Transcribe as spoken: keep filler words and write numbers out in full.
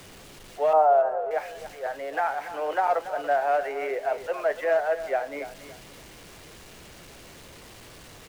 ويعني نحن نعرف أن هذه القمة جاءت يعني